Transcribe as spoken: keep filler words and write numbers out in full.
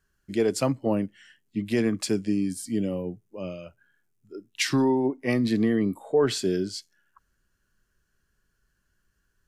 Get at some point, you get into these, you know, uh, true engineering courses.